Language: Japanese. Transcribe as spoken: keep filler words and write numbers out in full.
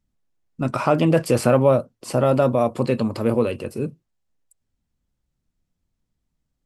なんかハーゲンダッツやサラバ、サラダバーポテトも食べ放題ってやつ？